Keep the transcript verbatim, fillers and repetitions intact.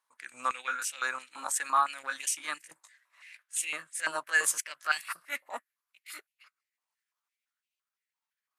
o que no lo vuelves a ver un, una semana o el día siguiente. Sí, o sea, no puedes escapar.